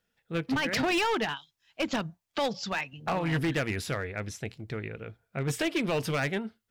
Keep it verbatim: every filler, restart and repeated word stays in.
Look, my Toyota. It's a Volkswagen. Oh, your V W. Sorry, I was thinking Toyota. I was thinking Volkswagen.